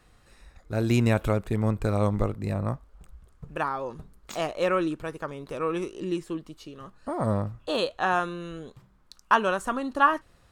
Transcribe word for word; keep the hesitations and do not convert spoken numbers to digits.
La linea tra il Piemonte e la Lombardia, no? Bravo. Eh, ero lì praticamente, ero lì, lì sul Ticino. Ah. E um, allora siamo entrati